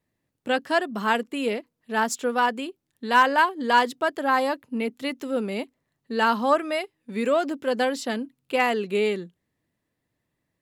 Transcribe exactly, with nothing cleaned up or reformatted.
प्रखर भारतीय राष्ट्रवादी लाला लाजपत रायक नेतृत्वमे लाहौरमे विरोध प्रदर्शन कयल गेल।